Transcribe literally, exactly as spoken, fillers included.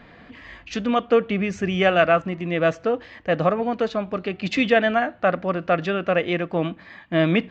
শুধুমাত্র TV serial আর রাজনীতি নিয়ে ব্যস্ত, তাই ধর্মগ্রন্থ সম্পর্কে কিছুই জানে না, তারপরে তার জন্য তারা এরকম